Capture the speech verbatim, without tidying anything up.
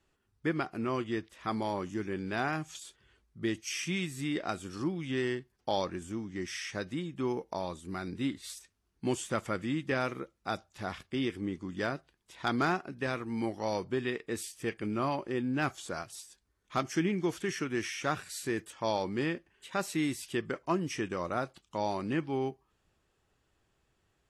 به معنای تمایل نفس به چیزی از روی آرزوی شدید و آزمندی است. مصطفوی در التحقیق میگوید طمع در مقابل استغناء نفس است. همچنین گفته شده شخص طامع کسی است که به آنچه دارد قانع و